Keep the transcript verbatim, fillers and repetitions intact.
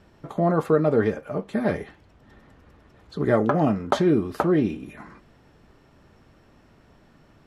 corner for another hit. Okay. So we got one, two, three.